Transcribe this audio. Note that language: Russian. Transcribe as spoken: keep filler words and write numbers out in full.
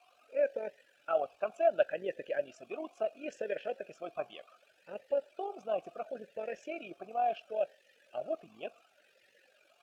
Это... А вот в конце, наконец-таки, они соберутся и совершат таки свой побег. А потом, знаете, проходит пара серий и понимаешь, что... А вот и нет.